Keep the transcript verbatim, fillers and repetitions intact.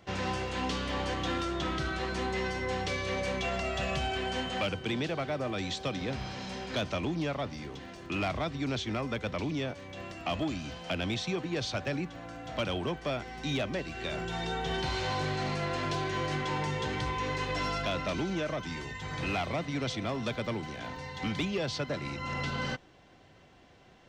Per primera vegada a la història, Catalunya Ràdio, la Ràdio Nacional de Catalunya, avui en emissió via satèl·lit per Europa i Amèrica. Catalunya Ràdio, la Ràdio Nacional de Catalunya, via satèl·lit.